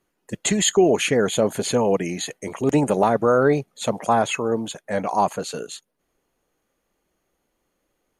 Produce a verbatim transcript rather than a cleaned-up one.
The two schools share some facilities, including the library, some classrooms, and offices.